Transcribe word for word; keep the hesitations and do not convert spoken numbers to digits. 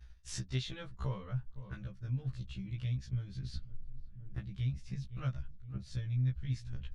sedition of Korah and of the multitude against Moses, and against his brother concerning the priesthood.